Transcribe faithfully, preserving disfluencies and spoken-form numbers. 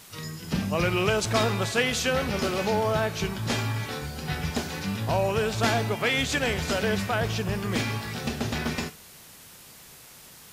A little less conversation, a little more action. All this aggravation ain't satisfaction in me.